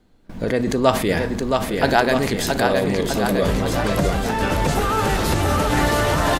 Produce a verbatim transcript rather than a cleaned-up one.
Ready to Love ya, Ready to Love ya, agak-agak mirip, agak-agak mirip, agak-agak mirip.